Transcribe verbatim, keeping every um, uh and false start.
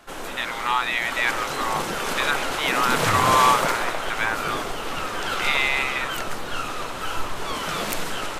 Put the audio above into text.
Vediamo uno di vederlo, però pesantino, eh, però veramente bello. E